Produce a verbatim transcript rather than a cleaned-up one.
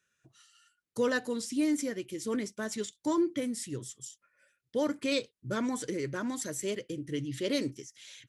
con la conciencia de que son espacios contenciosos, porque vamos, eh, vamos a ser entre diferentes.